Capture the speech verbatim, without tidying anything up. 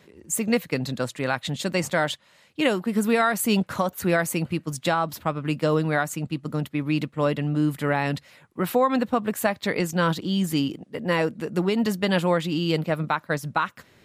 significant industrial action? Should they start, you know, because we are seeing cuts, we are seeing people's jobs probably going, we are seeing people going to be redeployed and moved around. Reform in the public sector is not easy. Now, the, the wind has been at R T E and Kevin Backhurst's back